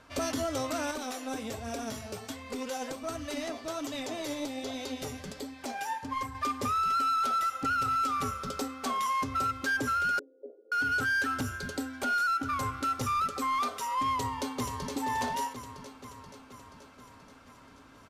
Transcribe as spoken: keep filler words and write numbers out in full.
পাগল বানায়া পুরার বনে বনে